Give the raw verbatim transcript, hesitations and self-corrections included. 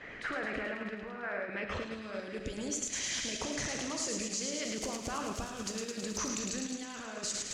tout avec la langue de bois, euh, Macrono, euh, le pénis. Mais concrètement, ce budget, de quoi on parle? On parle de, de coûts de deux milliards